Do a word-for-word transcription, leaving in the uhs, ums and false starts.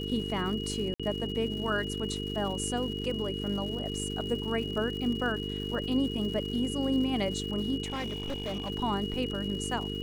He found, too, that the big words which fell so glibly from the lips of the great Bert and Bert were anything but easily managed when he tried to put them upon paper himself.